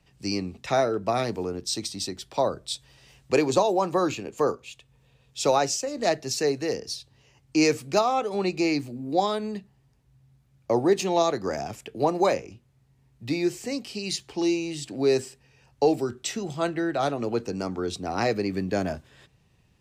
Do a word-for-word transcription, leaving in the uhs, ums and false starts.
the entire Bible in its sixty-six parts. But it was all one version at first. So I say that to say this. If God only gave one original autograph one way, do you think he's pleased with over two hundred? I don't know what the number is now. I haven't even done a